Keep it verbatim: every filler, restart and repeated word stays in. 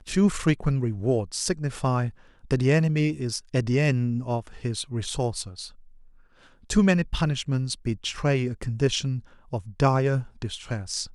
Too frequent rewards signify that the enemy is at the end of his resources. Too many punishments betray a condition of dire distress.